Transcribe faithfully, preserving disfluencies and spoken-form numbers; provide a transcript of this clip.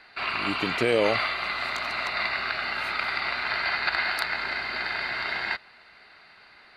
You can tell.